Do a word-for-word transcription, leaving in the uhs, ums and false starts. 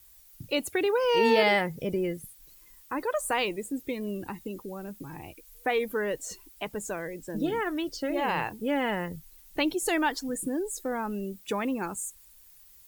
It's pretty weird. Yeah, it is. I gotta say, this has been, I think, one of my favourite episodes. And yeah, me too. Yeah. Yeah. Thank you so much, listeners, for um joining us.